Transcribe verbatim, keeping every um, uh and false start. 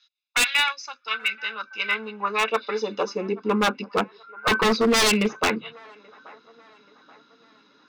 Palaos actualmente no tiene ninguna representación diplomática o consular en España.